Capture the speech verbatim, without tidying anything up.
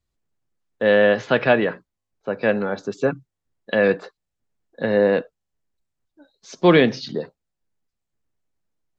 Ee, Sakarya. Sakarya Üniversitesi. Evet. Ee, Spor yöneticiliği.